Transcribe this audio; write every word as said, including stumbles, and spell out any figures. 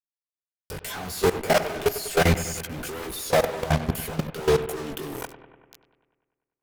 The council gathered its strength and drove Sauron from Dol Guldur.